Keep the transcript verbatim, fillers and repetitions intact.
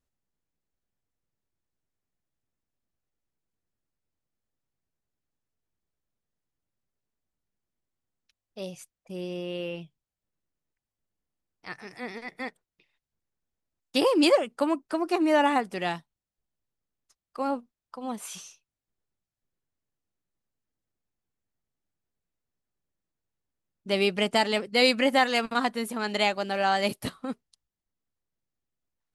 Este... ah, ah, ah, ah, ah. ¿Qué? ¿Miedo? ¿Cómo, cómo que es miedo a las alturas? ¿Cómo, cómo así? Debí prestarle, debí prestarle más atención a Andrea cuando hablaba de esto.